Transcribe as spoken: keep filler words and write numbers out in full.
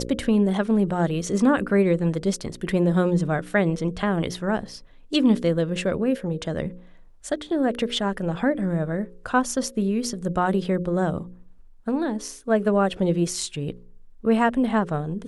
between the heavenly bodies is not greater than the distance between the homes of our friends in town is for us, even if they live a short way from each other. Such an electric shock in the heart, however, costs us the use of the body here below, unless, like the watchman of East Street, we happen to have on the